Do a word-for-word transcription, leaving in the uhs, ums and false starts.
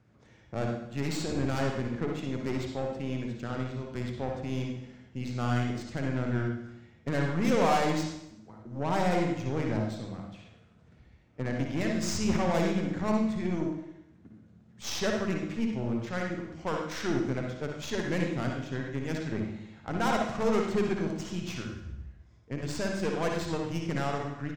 Uh, Jason and I have been coaching a baseball team. It's Johnny's little baseball team. He's nine, it's ten and under. And I realized why I enjoy that so much. And I began to see how I even come to shepherding people and trying to impart truth. And I've, I've shared many times, I shared again yesterday. I'm not a prototypical teacher in the sense that, well, I just love geeking out over Greek